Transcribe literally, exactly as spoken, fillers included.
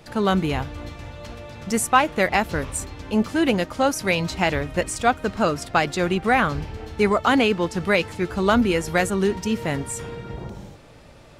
Colombia. Despite their efforts, including a close-range header that struck the post by Jody Brown, they were unable to break through Colombia's resolute defense.